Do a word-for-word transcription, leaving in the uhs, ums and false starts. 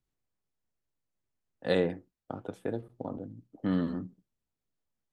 É, quarta-feira é foda. Hum.